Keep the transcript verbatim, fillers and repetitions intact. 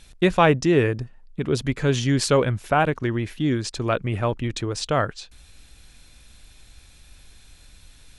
If I did, it was because you so emphatically refused to let me help you to a start.